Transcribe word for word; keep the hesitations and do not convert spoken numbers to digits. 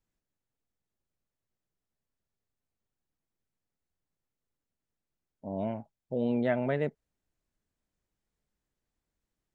อ๋อคงยังไม่ได้